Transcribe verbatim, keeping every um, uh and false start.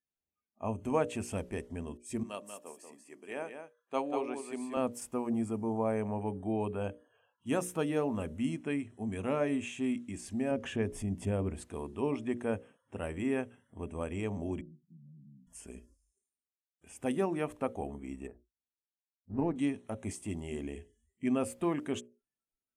А в два часа пять минут семнадцатого сентября, того же семнадцатого незабываемого года, я стоял на битой, умирающей и смякшей от сентябрьского дождика траве во дворе Мурицы. Стоял я в таком виде. Ноги окостенели, и настолько,